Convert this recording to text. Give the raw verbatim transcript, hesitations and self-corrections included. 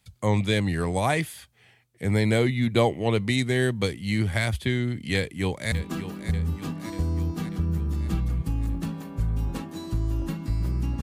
on them your life, and they know you don't want to be there, but you have to, yet you'll add it, you'll add it, you'll add it, you'll add it, you'll add it.